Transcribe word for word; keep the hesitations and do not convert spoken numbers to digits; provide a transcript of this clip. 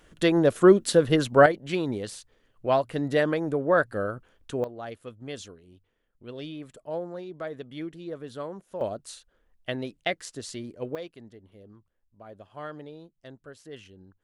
the fruits of his bright genius while condemning the worker to a life of misery, relieved only by the beauty of his own thoughts and the ecstasy awakened in him by the harmony and precision